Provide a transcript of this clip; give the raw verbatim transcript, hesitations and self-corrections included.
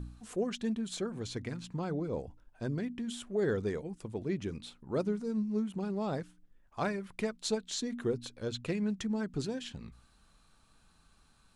forced into service against my will, and made to swear the oath of allegiance rather than lose my life, I have kept such secrets as came into my possession.